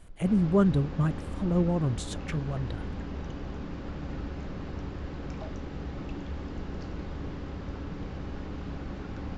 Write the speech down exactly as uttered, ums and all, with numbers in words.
Any wonder might follow on on such a wonder.